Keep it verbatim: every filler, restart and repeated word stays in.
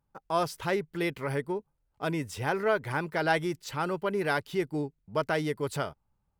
अस्थायी प्लेट रहेको अनि झ्याल र घामका लागि छानो पनि राखिएको बताइएको छ।